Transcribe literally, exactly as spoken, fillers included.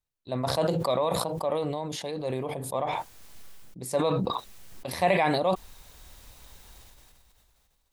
لما خد القرار خد قرار ان هو مش هيقدر يروح الفرح بسبب خارج عن ارادته.